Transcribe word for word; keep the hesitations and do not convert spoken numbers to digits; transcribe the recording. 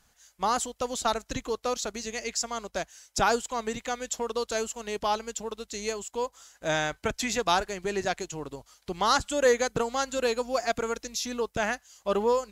मास होता है वो सार्वत्रिक होता है और सभी जगह एक समान होता है, चाहे उसको अमेरिका में छोड़ दो, चाहे उसको नेपाल में छोड़ दो, चाहिए उसको पृथ्वी से बाहर कहीं पे ले जाके छोड़ दो। तो मास जो रहेगा, द्रव्यमान जो रहेगा वो अपरिवर्तनशील होता है और वो